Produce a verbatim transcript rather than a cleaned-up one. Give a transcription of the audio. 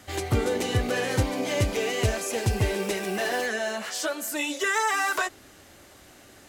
Şansı ye